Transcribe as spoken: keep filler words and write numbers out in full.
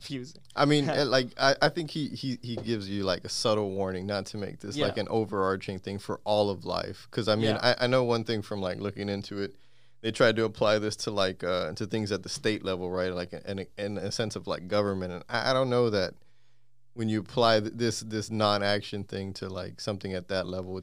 confusing. I mean, like, I, I think he, he, he gives you, like, a subtle warning not to make this, yeah. like, an overarching thing for all of life. Because, I mean, yeah. I, I know one thing from, like, looking into it. They tried to apply this to, like, uh, to things at the state level, right? Like, in, in a sense of, like, government. And I, I don't know that when you apply this this non-action thing to, like, something at that level,